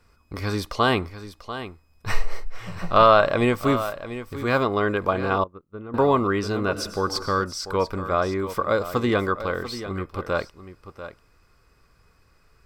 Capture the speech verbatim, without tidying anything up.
Because he's playing. Because he's playing. uh, I mean, if we've, uh, I mean, if, if we haven't learned it by now, the, the number one reason that sports cards sports go up in value for uh, for the younger players. Uh, for the younger let me put players, that. Let me put that.